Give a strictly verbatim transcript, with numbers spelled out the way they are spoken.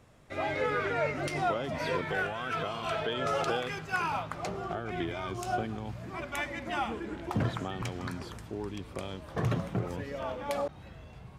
Wags with the walk-off base hit. R B I single. Mondo wins forty-five forty-four.